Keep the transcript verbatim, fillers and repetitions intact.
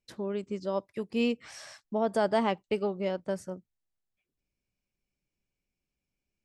छोड़ी थी जॉब, क्योंकि बहुत ज्यादा हेक्टिक हो गया था सब।